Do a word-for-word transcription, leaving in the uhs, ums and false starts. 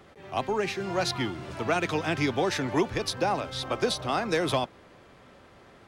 Operation Rescue with the radical anti-abortion group hits Dallas, but this time there's a